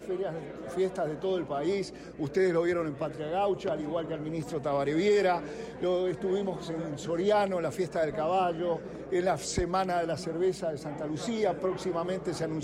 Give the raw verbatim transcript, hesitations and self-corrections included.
Ferias, fiestas de todo el país, ustedes lo vieron en Patria Gaucha, al igual que al ministro Tabaré Viera, lo estuvimos en Soriano, en la fiesta del caballo, en la Semana de la Cerveza de Santa Lucía, próximamente se anunció